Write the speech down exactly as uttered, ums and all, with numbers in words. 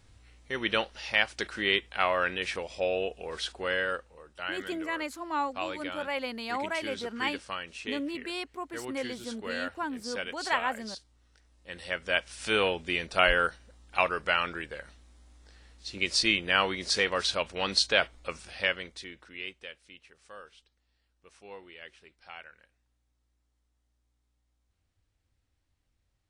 Here we don't have to create our initial hole or square or diamond or polygon. We can choose a predefined shape here. Here we'll choose a square and set its size and have that fill the entire outer boundary there. So you can see now we can save ourselves one step of having to create that feature first before we actually pattern it.